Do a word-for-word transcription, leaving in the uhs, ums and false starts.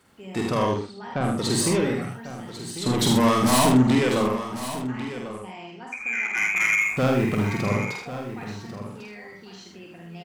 nittiotal fantasy-serien som liksom var en stor del av Sverige på nittiotalet.